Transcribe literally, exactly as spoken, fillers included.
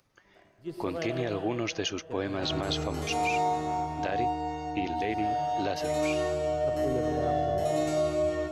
Contiene algunos de sus poemas más famosos, Daddy y Lady Lazarus.